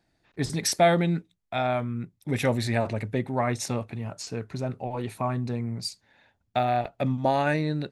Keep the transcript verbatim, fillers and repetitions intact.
it was an experiment, um, which obviously had like a big write-up and you had to present all your findings. Uh, and mine